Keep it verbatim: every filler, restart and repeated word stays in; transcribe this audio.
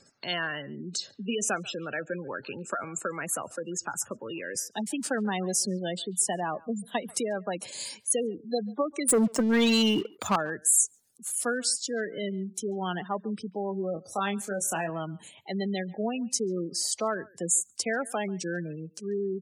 and the assumption that I've been working from for myself for these past couple of years. I think for my listeners, I should set out the idea of like, so the book is in three parts. First, you're in Tijuana helping people who are applying for asylum, and then they're going to start this terrifying journey through